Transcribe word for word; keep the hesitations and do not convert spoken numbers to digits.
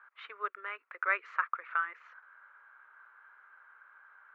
she would make the great sacrifice.